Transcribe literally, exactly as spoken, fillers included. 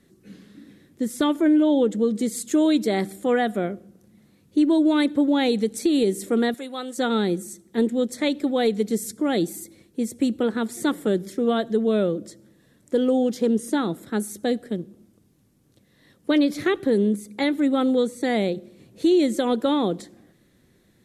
The sovereign Lord will destroy death forever. He will wipe away the tears from everyone's eyes and will take away the disgrace his people have suffered throughout the world. The Lord himself has spoken. When it happens, everyone will say, "He is our God."